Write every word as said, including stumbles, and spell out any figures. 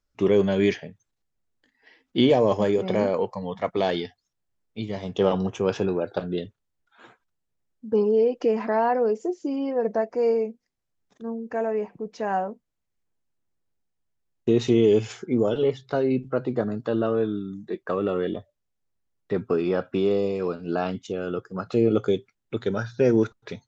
de una virgen. Y abajo hay Ok. otra, o como otra playa. Y la gente va mucho a ese lugar también. Ve, qué raro. Ese sí, verdad que nunca lo había escuchado. Sí, sí, es igual, está ahí prácticamente al lado del, del Cabo de la Vela. Te puedes ir a pie o en lancha, lo que más te, lo que, lo que más te guste.